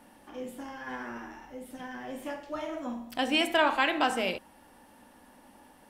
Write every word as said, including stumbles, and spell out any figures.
esa, esa, ese acuerdo. Así es, trabajar en base